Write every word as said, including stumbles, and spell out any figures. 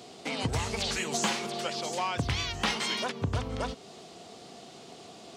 Specialized in music.